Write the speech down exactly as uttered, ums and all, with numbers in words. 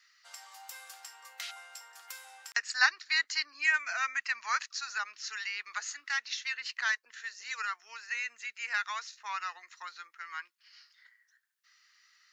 Als Landwirtin hier äh, mit dem Wolf zusammenzuleben, was sind da die Schwierigkeiten für Sie oder wo sehen Sie die Herausforderung, Frau Sümpelmann?